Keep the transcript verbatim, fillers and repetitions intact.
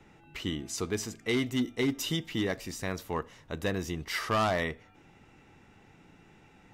P. So this is A D, A T P actually stands for adenosine tri